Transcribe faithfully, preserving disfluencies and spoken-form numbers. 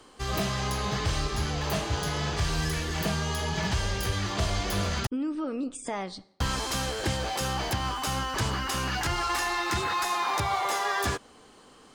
Nouveau mixage.